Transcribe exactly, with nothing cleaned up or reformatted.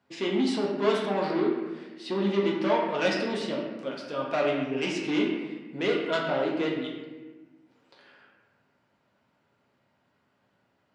J'ai mis son poste en jeu si Olivier Bétan reste le sien. Voilà, c'était un pari risqué, mais un pari gagné.